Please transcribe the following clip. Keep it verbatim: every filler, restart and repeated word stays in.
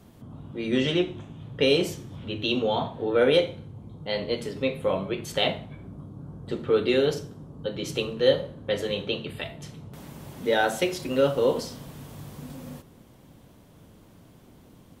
We usually paste the theme wall over it, and it is made from reed stem to produce a distinctive resonating effect. There are six finger holes